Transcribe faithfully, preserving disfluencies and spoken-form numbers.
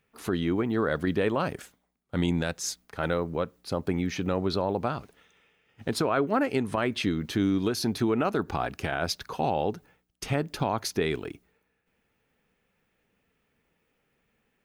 for you in your everyday life. I mean, that's kind of what Something You Should Know is all about. And so I want to invite you to listen to another podcast called TED Talks Daily.